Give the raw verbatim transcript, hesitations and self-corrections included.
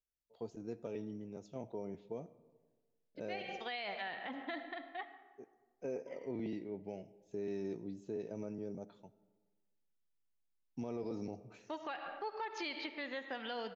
procéder par élimination encore une fois. Tu fais Euh, exprès. euh. euh, oui, oh, bon, c'est oui, c'est Emmanuel Macron. Malheureusement. Pourquoi, pourquoi tu, tu faisais semblant